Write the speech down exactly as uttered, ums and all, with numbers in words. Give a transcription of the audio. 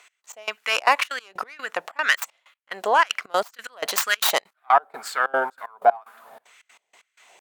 say they actually agree with the premise and like most of the legislation. Our concerns are about